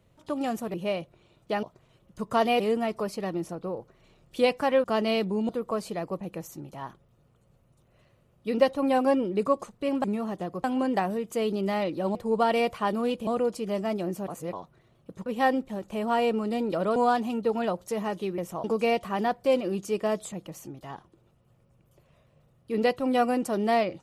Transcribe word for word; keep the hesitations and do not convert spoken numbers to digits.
협동연설에 의해 양 북한에 대응할 것이라면서도 비핵화를 북한에 무모둘 것이라고 밝혔습니다. 윤 대통령은 미국 국빈 중요하다고 방문 나흘째인 이날 영어 도발의 단호히 대어로 진행한 연설에서 북한 대화의 문은 여러 무모한 행동을 억제하기 위해서 한국의 단합된 의지가 밝혔습니다. 윤 대통령은 전날